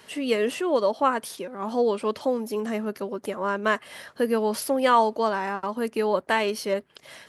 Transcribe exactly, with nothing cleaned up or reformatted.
去延续我的话题，然后我说痛经，他也会给我点外卖，会给我送药过来啊，会给我带一些